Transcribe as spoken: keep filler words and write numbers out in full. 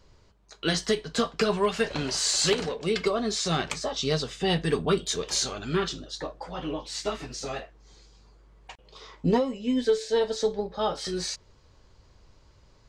let's take the top cover off it and see what we got inside. This actually has a fair bit of weight to it, so I'd imagine it's got quite a lot of stuff inside it. No user serviceable parts inside.